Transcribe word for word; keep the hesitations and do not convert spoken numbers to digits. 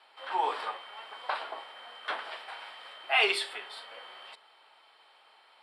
do outro. É isso, filhos.